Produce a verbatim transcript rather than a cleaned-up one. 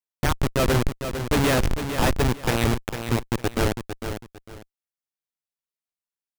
But yes, I've been a fan.